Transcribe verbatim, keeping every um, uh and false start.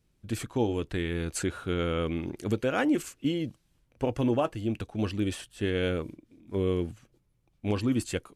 ідентифіковувати цих ветеранів і пропонувати їм таку можливість, можливість як